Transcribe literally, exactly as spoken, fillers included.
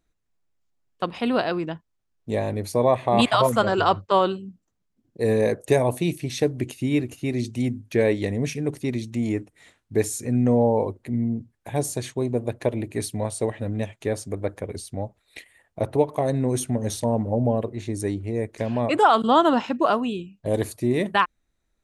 طب حلو قوي ده. يعني بصراحة مين حرام ما اصلا أخذها. الابطال؟ آه، بتعرفي في شاب كثير كثير جديد جاي، يعني مش انه كثير جديد، بس انه كم- هسه شوي بتذكر لك اسمه، هسه واحنا بنحكي هسه بتذكر اسمه. اتوقع انه اسمه عصام عمر، اشي زي هيك ايه ما. ده، الله انا بحبه قوي. عرفتيه؟ ده